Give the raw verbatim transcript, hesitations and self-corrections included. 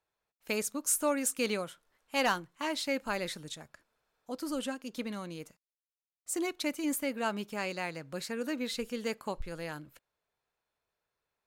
Facebook Stories geliyor. Her an her şey paylaşılacak. otuz Ocak iki bin on yedi. Snapchat'i Instagram hikayelerle başarılı bir şekilde kopyalayan